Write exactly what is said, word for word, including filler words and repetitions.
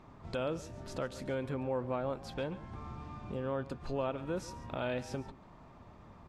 does, it starts to go into a more violent spin. In order to pull out of this, I simply